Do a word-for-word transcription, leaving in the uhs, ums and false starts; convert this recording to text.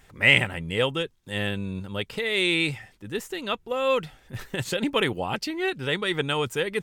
Man, I nailed it. And I'm like, hey, did this thing upload? Is anybody watching it? Does anybody even know it's there? It gets